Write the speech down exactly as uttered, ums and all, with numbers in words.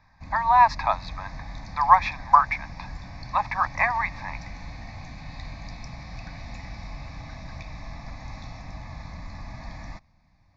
Her last husband, the Russian merchant, left her everything.